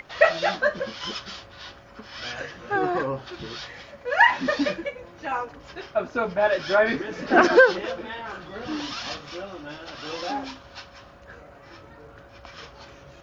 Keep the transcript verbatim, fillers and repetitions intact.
Jumped. I'm so bad at driving. Yeah, man, I'm grilling. I'm grilling, man. I grill that.